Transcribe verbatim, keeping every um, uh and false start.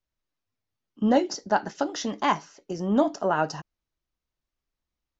Note that the function f is not allowed to have